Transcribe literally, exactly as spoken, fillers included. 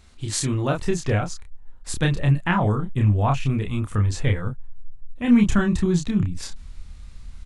He soon left his desk, spent an hour in washing the ink from his hair, and returned to his duties.